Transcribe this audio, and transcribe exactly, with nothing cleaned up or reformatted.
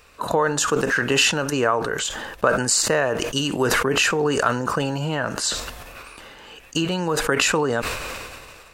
in accordance with the tradition of the elders, but instead eat with ritually unclean hands. Eating with ritually unclean